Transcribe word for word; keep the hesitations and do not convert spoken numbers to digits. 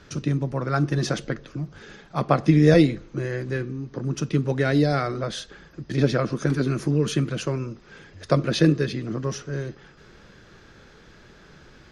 mucho tiempo por delante en ese aspecto, ¿no? A partir de ahí, eh, de, por mucho tiempo que haya, las prisas y las urgencias en el fútbol siempre son, están presentes y nosotros... Eh,